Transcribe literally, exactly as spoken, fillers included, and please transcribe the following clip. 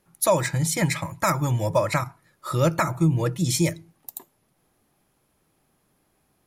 造成现场大规模爆炸和大规模地陷。